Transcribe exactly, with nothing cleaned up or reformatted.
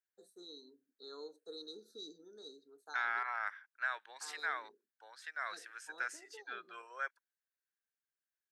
Assim, eu treinei firme mesmo, sabe? Ah, não, bom sinal. Aí, bom sinal. Se você tá sentindo dor, é